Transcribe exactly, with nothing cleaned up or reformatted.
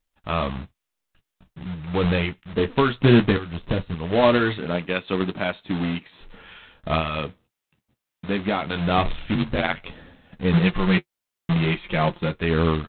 Um, when they, they first did it, they were just testing the waters, and I guess over the past two weeks, uh, they've gotten enough feedback and information from the A Scouts that they are